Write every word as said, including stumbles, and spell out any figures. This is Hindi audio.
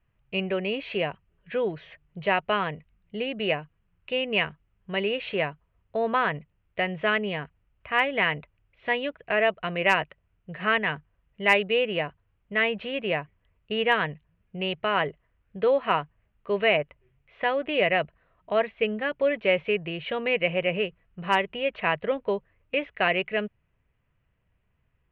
इंडोनेशिया, रूस, Japan, Libya, Kenya, Malaysia, Oman, Tanzania, Thailand, संयुक्त अरब अमीरात, घाना, लाइबेरिया, नाइजीरिया, ईरान, नेपाल, दोहा, कुवैत, सऊदी अरब और सिंगापुर जैसे देशों में रह रहे भारतीय छात्रों को इस कार्यक्रम